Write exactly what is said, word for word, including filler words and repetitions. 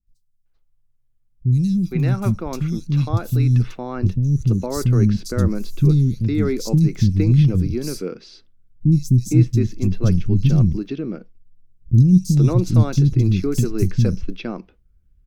We now, we now have gone from tightly defined laboratory experiments to a theory of the extinction of the universe. Is this intellectual jump legitimate? The non-scientist intuitively accepts the jump,